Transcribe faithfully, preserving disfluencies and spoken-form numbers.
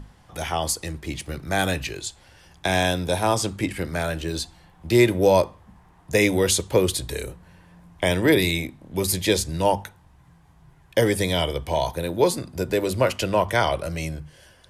the House impeachment managers. And the House impeachment managers did what they were supposed to do, and really was to just knock everything out of the park. And it wasn't that there was much to knock out. I mean,